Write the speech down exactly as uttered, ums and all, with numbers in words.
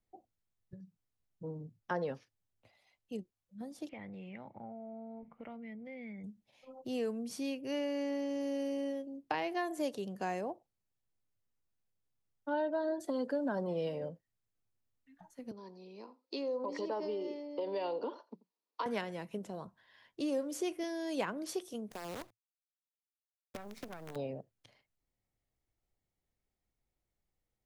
음, 아니요. 이 한식이 아니에요? 어, 그러면은 이 음식은 빨간색인가요? 빨간색은 아니에요. 빨간색은 아니에요? 이 어, 대답이 음식은 애매한가? 아니 아니야 괜찮아. 이 음식은 양식인가요? 양식 아니에요.